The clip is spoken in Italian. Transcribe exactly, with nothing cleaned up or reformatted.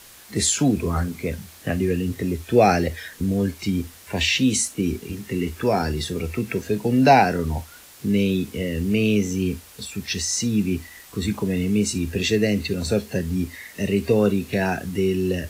tessuto anche a livello intellettuale. Molti fascisti intellettuali soprattutto fecondarono nei eh, mesi successivi, così come nei mesi precedenti, una sorta di retorica del